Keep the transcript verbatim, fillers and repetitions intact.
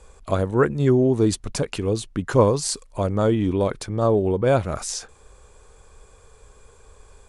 I have written you all these particulars because I know you like to know all about us.